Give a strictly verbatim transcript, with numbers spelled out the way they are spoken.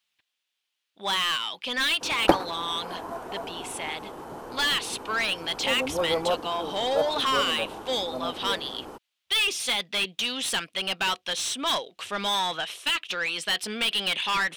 Wow, can I tag along? The bee said. Last spring, the taxman took a whole hive full of honey. They said they'd do something about the smoke from all the factories that's making it hard